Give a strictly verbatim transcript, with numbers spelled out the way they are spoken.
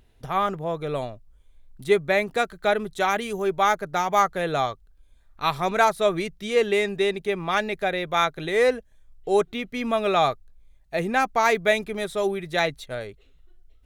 सावधान भऽ गेलहुँ जे बैंकक कर्मचारी होयबाक दावा कयलक आ हमरासँ वित्तीय लेनदेनकेँ मान्य करयबाक लेल ओ टी पी मँगलक। एहिना पाइ बैंकमेसँ उड़ि जाइत छैक।